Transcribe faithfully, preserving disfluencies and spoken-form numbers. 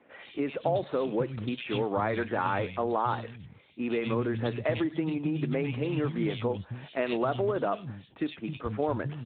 is also what keeps your ride or die alive. eBay Motors has everything you need to maintain your vehicle and level it up to peak performance.